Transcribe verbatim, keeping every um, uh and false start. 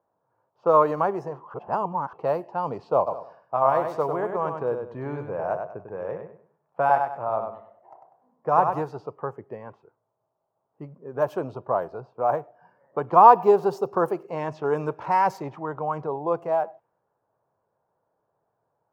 So you might be saying, oh, Mark, okay, tell me. So, all right, so we're going to do that today. In fact, um, God gives us a perfect answer. He, that shouldn't surprise us, right? But God gives us the perfect answer in the passage we're going to look at